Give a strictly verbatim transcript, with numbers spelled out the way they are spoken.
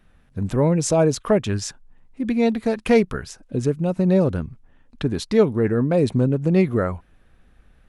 Then, throwing aside his crutches, he began to cut capers as if nothing ailed him, to the still greater amazement of the Negro.